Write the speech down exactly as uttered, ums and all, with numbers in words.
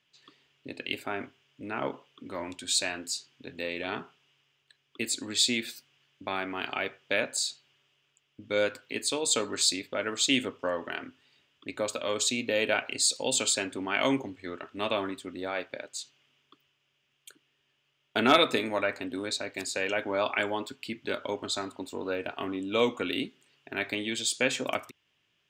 that if I'm now going to send the data, it's received by my iPad, but it's also received by the receiver program, because the O C data is also sent to my own computer, not only to the iPad. Another thing what I can do is I can say like, well, I want to keep the Open Sound Control data only locally, and I can use a special